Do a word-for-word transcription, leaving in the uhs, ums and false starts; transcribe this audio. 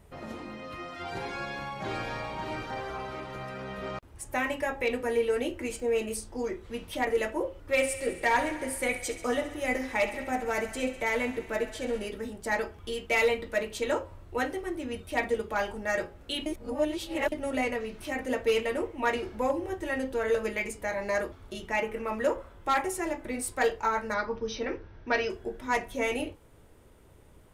స్థానిక పెనుపల్లిలోని కృష్ణవేణి స్కూల్ విద్యార్థులకు quest talent search olympiad Hyderabad వారిచే టాలెంట్ పరీక్షను నిర్వహించారు. ఈ టాలెంట్ పరీక్షలో వంద మంది విద్యార్థులు పాల్గొన్నారు. ఈ నిపుణులైన విద్యార్థుల పేర్లను మరియు బహుమతులను త్వరలో వెల్లడిస్తారన్నారు. ఈ కార్యక్రమంలో పాఠశాల ప్రిన్సిపల్ ఆర్ నాగభూషణం మరియు ఉపాధ్యాయుని